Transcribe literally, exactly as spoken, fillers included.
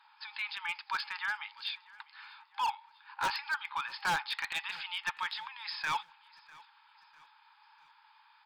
entendimento posteriormente. Bom, a síndrome colestática é definida por diminuição